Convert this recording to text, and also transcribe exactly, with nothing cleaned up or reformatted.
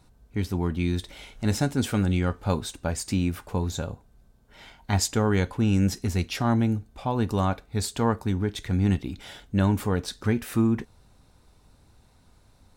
Here's the word used in a sentence from the New York Post by Steve Quozo. Astoria, Queens is a charming, polyglot, historically rich community known for its great food